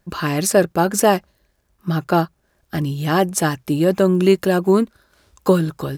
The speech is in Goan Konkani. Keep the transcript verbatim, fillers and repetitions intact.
भायर सरपाक जाय म्हाका आनी ह्या जातीय दंगलीक लागून कलकलता.